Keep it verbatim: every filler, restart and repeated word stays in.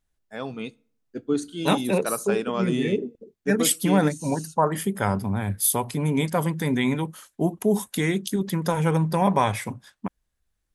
Realmente. Depois Não, que os se caras for saíram ali. ver, eles Depois que tinham um elenco muito eles. qualificado, né? Só que ninguém estava entendendo o porquê que o time estava jogando tão abaixo.